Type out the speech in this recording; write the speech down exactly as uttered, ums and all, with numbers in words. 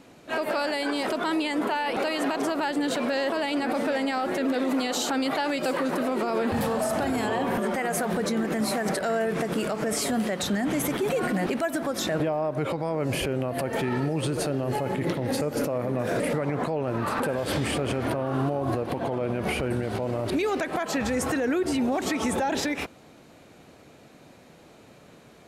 Pokoleń to pamięta i to jest bardzo ważne, żeby kolejne pokolenia o tym również pamiętały i to kultywowały. Było wspaniale. Teraz obchodzimy ten świat, taki okres świąteczny. To jest taki piękny i bardzo potrzebny. Ja wychowałem się na takiej muzyce, na takich koncertach, na śpiewaniu kolęd. Teraz myślę, że to młode pokolenie przejmie po nas. Miło tak patrzeć, że jest tyle ludzi, młodszych i starszych.